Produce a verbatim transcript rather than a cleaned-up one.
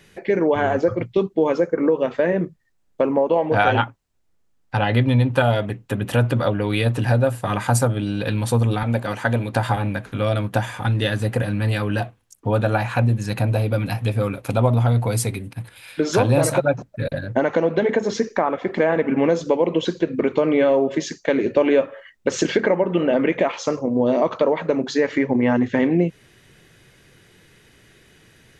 هذاكر وهذاكر طب وهذاكر لغة، فاهم؟ فالموضوع متعب. انا انا عاجبني ان انت بت بترتب اولويات الهدف على حسب ال- المصادر اللي عندك او الحاجه المتاحه عندك، اللي هو انا متاح عندي اذاكر الماني او لا. هو ده اللي هيحدد اذا كان ده هيبقى من اهدافي او لا، فده برضه حاجه كويسه جدا. بالظبط. خليني انا كان اسالك. انا كان قدامي كذا سكة على فكرة، يعني بالمناسبة برضو سكة بريطانيا وفي سكة لإيطاليا. بس الفكرة برضو ان امريكا احسنهم واكتر واحدة مجزية فيهم، يعني فاهمني.